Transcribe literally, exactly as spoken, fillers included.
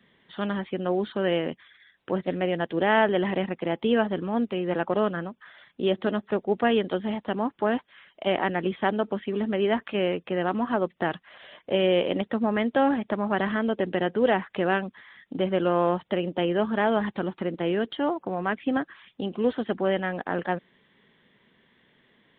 personas haciendo uso de pues del medio natural, de las áreas recreativas, del monte y de la corona, ¿no? Y esto nos preocupa y entonces estamos pues eh, analizando posibles medidas que, que debamos adoptar. Eh, en estos momentos estamos barajando temperaturas que van desde los treinta y dos grados hasta los treinta y ocho como máxima, incluso se pueden alcanzar